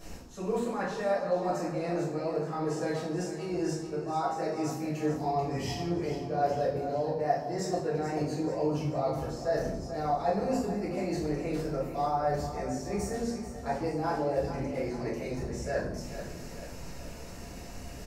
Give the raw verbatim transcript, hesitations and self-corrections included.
Salute to my chat, though, once again, as well, the comment section. This is the box that is featured on this shoe, and you guys let me know that this was the ninety-two O G box for sevens. Now, I knew this to be the case when it came to the fives and sixes. I did not know that to be the case when it came to the sevens.